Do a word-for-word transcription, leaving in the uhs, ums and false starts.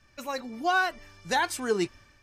I was like, what? That's really